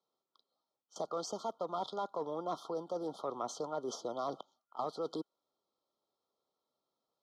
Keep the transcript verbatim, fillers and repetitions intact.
Se aconseja tomarla como una fuente de información adicional a otro tipo